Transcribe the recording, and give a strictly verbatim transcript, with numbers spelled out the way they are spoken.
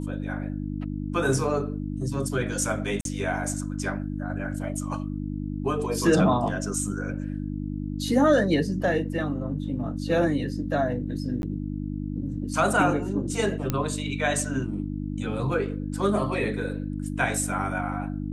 分这样，不能说你说做一个三杯鸡啊，还是什么姜母鸭这样带走，我也不会做姜母鸭就是了。其他人也是带这样的东西吗？其他人也是带就是、嗯、常常见的东西应该是有人会，通常会有一个人带沙拉。